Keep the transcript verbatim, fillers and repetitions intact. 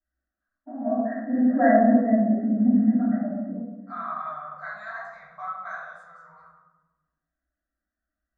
哦，就是突然就身临其境的那种感觉。啊啊，感觉还挺欢快的，说实话。